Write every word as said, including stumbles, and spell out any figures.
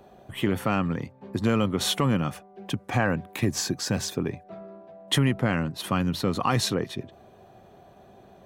nuclear family is no longer strong enough to parent kids successfully. Too many parents find themselves isolated